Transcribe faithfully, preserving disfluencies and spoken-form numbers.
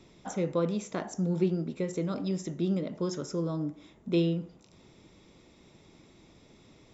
so your body starts moving because they're not used to being in that pose for so long they